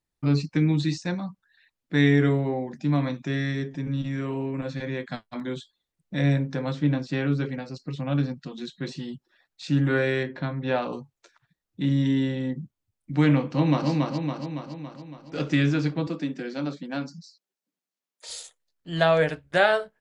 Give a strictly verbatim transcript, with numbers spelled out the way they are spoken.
Ahora sí tengo un sistema, pero últimamente he tenido una serie de cambios en temas financieros, de finanzas personales, entonces pues sí, sí lo he cambiado. Y bueno, toma, toma, toma, toma, toma, toma. ¿A ti desde hace cuánto te interesan las finanzas? La verdad.